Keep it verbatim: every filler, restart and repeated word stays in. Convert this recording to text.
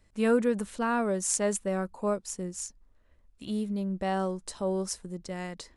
The odor of the flowers says they are corpses. The evening bell tolls for the dead.